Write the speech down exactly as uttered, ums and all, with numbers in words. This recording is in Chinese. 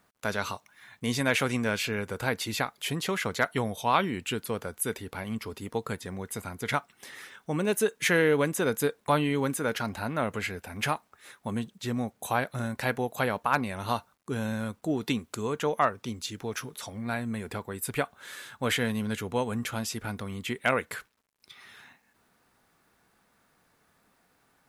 大家好，您现在收听的是德泰旗下全球首家用华语制作的字体排音主题播客节目《自弹自唱》。我们的字是文字的字，关于文字的畅谈，而不是弹唱。我们节目快嗯开播快要八年了哈，呃固定隔周二定期播出，从来没有跳过一次票。我是你们的主播文川西畔东一居 Eric。